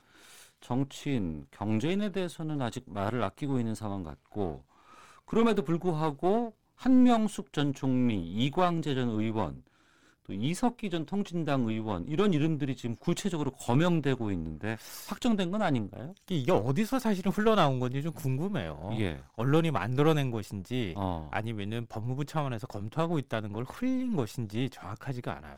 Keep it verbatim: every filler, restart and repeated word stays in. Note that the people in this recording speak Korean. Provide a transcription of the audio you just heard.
정치인, 경제인에 대해서는 아직 말을 아끼고 있는 상황 같고 그럼에도 불구하고 한명숙 전 총리, 이광재 전 의원, 또 이석기 전 통진당 의원 이런 이름들이 지금 구체적으로 거명되고 있는데 확정된 건 아닌가요? 이게 어디서 사실은 흘러나온 건지 좀 궁금해요. 예. 언론이 만들어낸 것인지 어. 아니면은 법무부 차원에서 검토하고 있다는 걸 흘린 것인지 정확하지가 않아요.